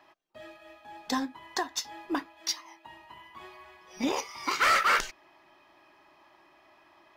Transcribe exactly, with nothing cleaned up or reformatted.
Don't touch my child.